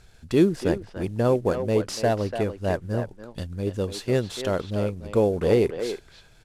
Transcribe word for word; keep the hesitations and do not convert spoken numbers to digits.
Do think we know what made Sally give that milk and made those hens start laying the gold eggs.